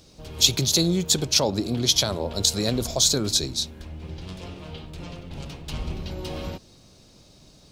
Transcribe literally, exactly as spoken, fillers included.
She continued to patrol the English Channel until the end of hostilities.